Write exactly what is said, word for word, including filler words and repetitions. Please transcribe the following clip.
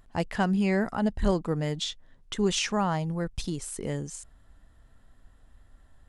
I come here on a pilgrimage to a shrine where peace is.